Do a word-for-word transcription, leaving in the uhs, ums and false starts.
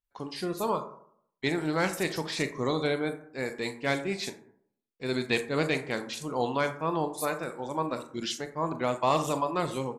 konuşuyoruz ama benim üniversiteye çok şey korona dönemine e, denk geldiği için ya da bir depreme denk gelmişti. Böyle online falan oldu zaten. O zaman da görüşmek falan da biraz bazı zamanlar zor oldu.